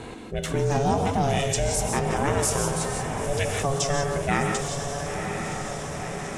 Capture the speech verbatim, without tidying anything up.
between the local ages and the Renaissance, horticulture began to